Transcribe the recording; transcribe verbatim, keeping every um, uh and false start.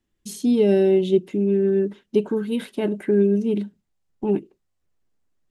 Ici, euh, j'ai pu découvrir quelques villes. Oui.